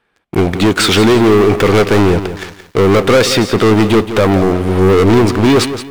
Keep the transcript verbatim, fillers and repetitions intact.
где, к сожалению, интернета нет. На трассе, которая ведет там в Минск-Брест,